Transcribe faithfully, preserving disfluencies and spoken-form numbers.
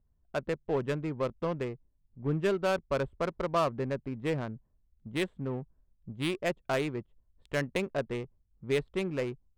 ਅਤੇ ਭੋਜਨ ਦੀ ਵਰਤੋਂ ਦੇ ਗੁੰਝਲਦਾਰ ਪਰਸਪਰ ਪ੍ਰਭਾਵ ਦੇ ਨਤੀਜੇ ਹਨ, ਜਿਸ ਨੂੰ ਜੀ ਐੱਚ ਆਈ ਵਿੱਚ ਸਟੰਟਿੰਗ ਅਤੇ ਵੇਸਟਿੰਗ ਲਈ